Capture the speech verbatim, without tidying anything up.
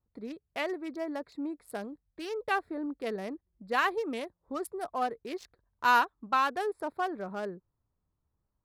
अभिनेत्री एल. विजयलक्ष्मीक सङ्ग तीनटा फिल्म कयलनि जाहिमे हुस्न और इश्क आ बादल सफल रहल।